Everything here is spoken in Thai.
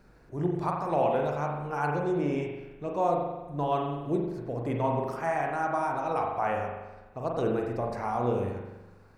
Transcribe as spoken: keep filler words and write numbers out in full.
ลุงพักตลอดเลยนะครับงานก็ไม่มีแล้วก็นอนปกตินอนบนแคร่หน้าบ้านแล้วก็หลับไปครับแล้วก็ตื่นมาทีตอนเช้าเลย